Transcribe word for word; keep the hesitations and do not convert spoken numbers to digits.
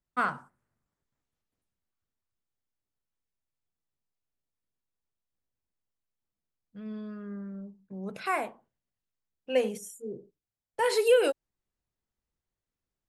啊，嗯，不太类似，但是又有